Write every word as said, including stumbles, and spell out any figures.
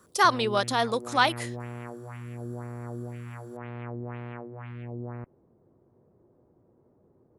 Tell me what I look like.